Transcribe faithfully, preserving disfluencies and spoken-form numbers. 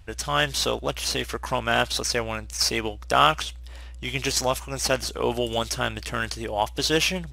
at a time. So let's just say for Chrome apps, let's say I want to disable docs. You can just left click inside this oval one time to turn into the off position.